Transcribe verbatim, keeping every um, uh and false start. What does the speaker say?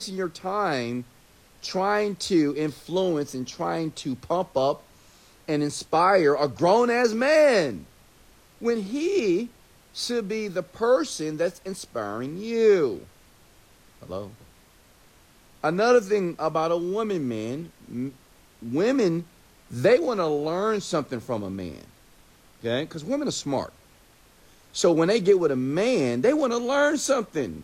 your time trying to influence and trying to pump up and inspire a grown-ass man when he should be the person that's inspiring you? Hello? Another thing about a woman, man, m- women, they want to learn something from a man, okay? Because women are smart. So when they get with a man, they want to learn something.